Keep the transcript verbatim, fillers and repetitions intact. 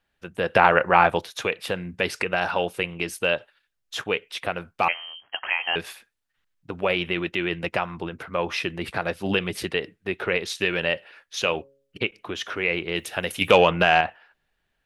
the, the direct rival to Twitch, and basically their whole thing is that Twitch kind of of the way they were doing the gambling promotion, they kind of limited it, the creators doing it. So Kick was created, and if you go on there,